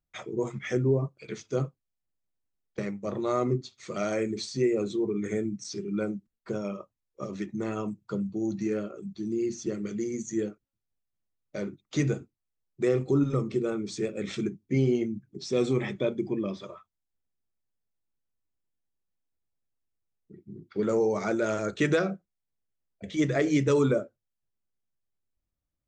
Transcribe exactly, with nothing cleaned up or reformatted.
روح حلوة عرفتها، تعمل برنامج فهاي نفسي أزور الهند، سريلانكا، آه، فيتنام، كمبوديا، اندونيسيا، ماليزيا، ال- كده. ديل كلهم كده نفسي، الفلبين، نفسي أزور الحتات دي كلها صراحة. ولو على كده أكيد أي دولة.